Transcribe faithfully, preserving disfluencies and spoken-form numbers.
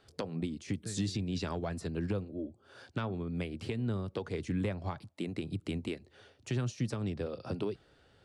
动力去执行你想要完成的任务。那我们每天呢都可以去量化一点点一点点，就像序章你的很多